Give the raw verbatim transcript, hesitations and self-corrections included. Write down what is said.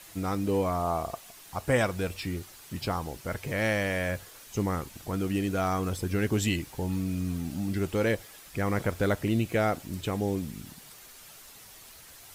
andando a, a perderci, diciamo, perché insomma quando vieni da una stagione così con un giocatore che ha una cartella clinica, diciamo,